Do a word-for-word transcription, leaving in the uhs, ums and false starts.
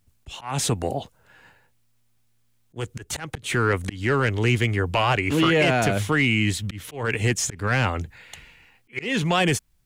possible with the temperature of the urine leaving your body for yeah. it to freeze before it hits the ground. It is minus